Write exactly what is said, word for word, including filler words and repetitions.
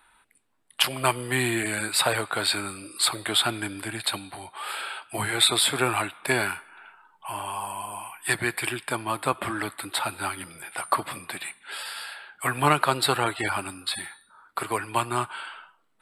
중남미에 사역하시는 선교사님들이 전부 모여서 수련할 때 어, 예배 드릴 때마다 불렀던 찬양입니다. 그분들이 얼마나 간절하게 하는지, 그리고 얼마나